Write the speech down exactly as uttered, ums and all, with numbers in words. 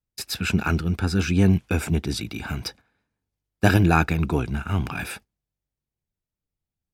Zwischen anderen Passagieren öffnete sie die Hand. Darin lag ein goldener Armreif.